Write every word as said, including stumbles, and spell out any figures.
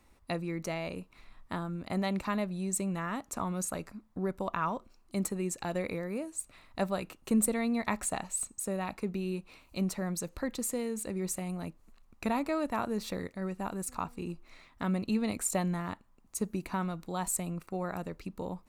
of your day. Um, and then kind of using that to almost like ripple out into these other areas of like considering your excess. So that could be in terms of purchases, of you're saying like, could I go without this shirt or without this coffee? Um, and even extend that to become a blessing for other people.